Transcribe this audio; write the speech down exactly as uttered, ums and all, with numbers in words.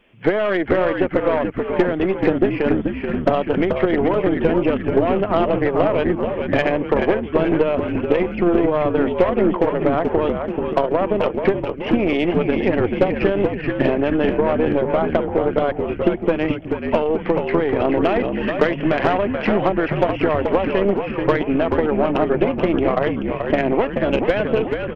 Very, very difficult here in these conditions. Uh, Dimitri Worthington just one out of eleven, and for Richmond, uh, they threw uh, their starting quarterback was eleven of fifteen with an interception, and then they brought in their backup quarterback. He finished zero for three on the night. Grayson Mahalik, two hundred plus yards rushing. Braden Nepler, one hundred eighteen yards, and Richmond advances